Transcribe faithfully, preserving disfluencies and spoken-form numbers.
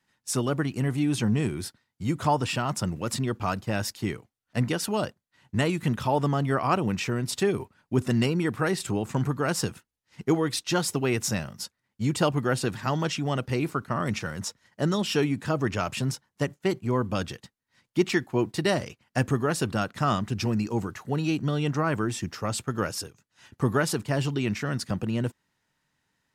Celebrity interviews or news, you call the shots on what's in your podcast queue. And guess what? Now you can call them on your auto insurance too with the Name Your Price tool from Progressive. It works just the way it sounds. You tell Progressive how much you want to pay for car insurance, and they'll show you coverage options that fit your budget. Get your quote today at Progressive dot com to join the over twenty-eight million drivers who trust Progressive. Progressive Casualty Insurance Company and